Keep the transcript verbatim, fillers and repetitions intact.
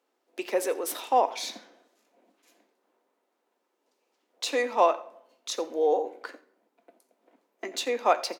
because it was hot. Too hot to walk and too hot to